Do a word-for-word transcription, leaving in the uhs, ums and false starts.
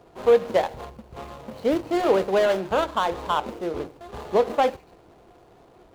for death. She, too, is wearing her high-top shoes. Looks like